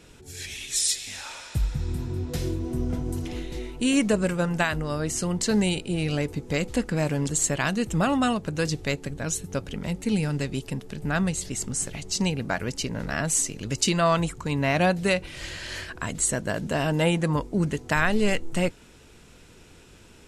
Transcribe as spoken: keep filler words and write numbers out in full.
I dobar vam dan u ovaj sunčani i lepi petak. Verujem da se radujete. Malo, malo pa dođe petak, da li ste to primetili? I onda je vikend pred nama i svi smo srećni, ili bar većina nas, ili većina onih koji ne rade. Ajde sada da ne idemo u detalje. Tek